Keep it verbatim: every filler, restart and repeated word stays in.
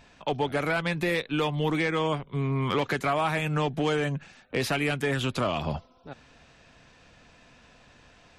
o porque realmente los murgueros, mmm, los que trabajen, no pueden eh, salir antes de sus trabajos?